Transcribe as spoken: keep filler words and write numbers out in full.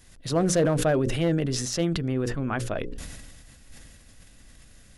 As long as I don't fight with him, it is the same to me with whom I fight.